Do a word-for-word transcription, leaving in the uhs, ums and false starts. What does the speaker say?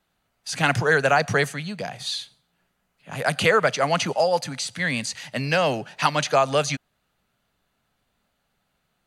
It's the kind of prayer that I pray for you guys. I, I care about you. I want you all to experience and know how much God loves you.